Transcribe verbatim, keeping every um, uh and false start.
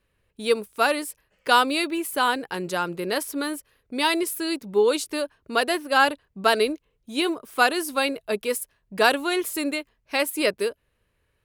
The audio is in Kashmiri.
یِم فرض کامیٲبی سان انجام دِنس منٛز میٛانہِ سۭتۍ بوج تہٕ مددگار بنٕنۍ یِم فرض وۄنۍ أکِس گھرٕ وٲلۍ سٕنٛدِ حیثیتہٕ۔